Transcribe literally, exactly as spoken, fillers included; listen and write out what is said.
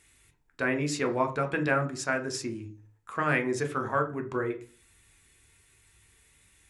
Dionysia walked up and down beside the sea, crying as if her heart would break.